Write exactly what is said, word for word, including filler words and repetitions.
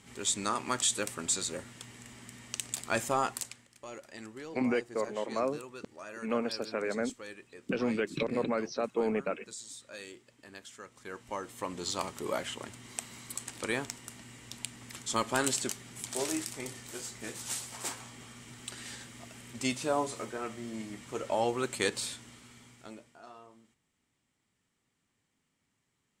There's not much difference, is there? I thought, but in real un vector normal no necessàriament és un vector normalitzat o unitari. This is a, an extra clear part from the Zaku, actually. But yeah, so my plan is to fully paint this kit. Details are going to be put all over the kit. And, um,